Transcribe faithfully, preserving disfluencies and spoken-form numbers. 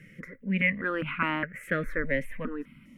we didn't really have cell service when we